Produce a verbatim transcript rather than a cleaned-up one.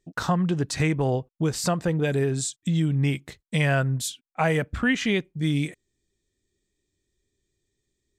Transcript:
come to the table with something that is unique. And I appreciate the